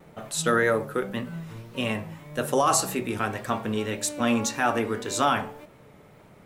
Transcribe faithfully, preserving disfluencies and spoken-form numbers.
stereo equipment and the philosophy behind the company that explains how they were designed.